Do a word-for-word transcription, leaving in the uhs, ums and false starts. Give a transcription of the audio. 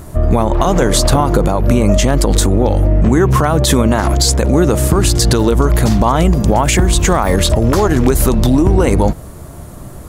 While others talk about being gentle to wool, we're proud to announce that we're the first to deliver combined washers, dryers awarded with the Blue Label